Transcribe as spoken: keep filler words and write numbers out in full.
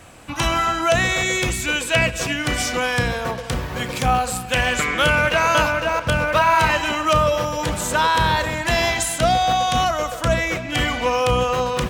The razors that you trail, because there's murder by the roadside in a sore, afraid new world.